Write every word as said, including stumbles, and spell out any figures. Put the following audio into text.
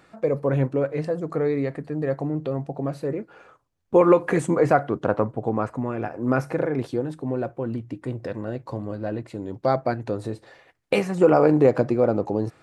Pero, por ejemplo, esa yo creo diría que tendría como un tono un poco más serio, por lo que es, exacto, trata un poco más como de la, más que religión, es como la política interna de cómo es la elección de un papa. Entonces, esa yo la vendría categorizando como en